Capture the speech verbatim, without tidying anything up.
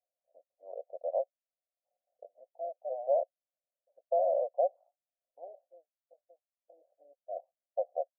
sociaux, et cetera. Et du coup, pour moi, c'est pas contre, ni si, ni si pour, franchement.